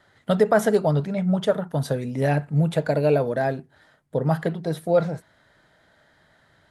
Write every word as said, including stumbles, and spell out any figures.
¿No te pasa que cuando tienes mucha responsabilidad, mucha carga laboral, por más que tú te esfuerces,